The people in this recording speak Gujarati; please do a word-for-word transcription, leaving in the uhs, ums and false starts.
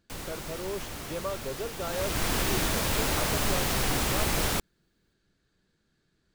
સરફરોશ, જેમાં ગઝલ ગાયક